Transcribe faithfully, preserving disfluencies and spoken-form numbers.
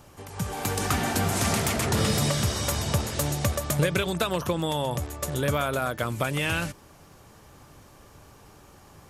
Le preguntamos cómo le va la campaña.